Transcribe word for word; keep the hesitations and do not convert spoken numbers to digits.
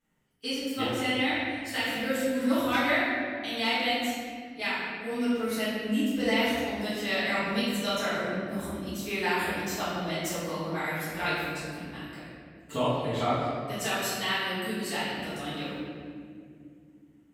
is het Ja. vaccin er, stijgt de beurskoers nog harder en jij bent, ja, honderd procent niet belegd omdat je erop mikt dat er een nog een iets weer lager instapmoment zou komen waar je gebruik van zou kunnen maken. Klopt, exact. Dat zou een scenario kunnen zijn dat dan je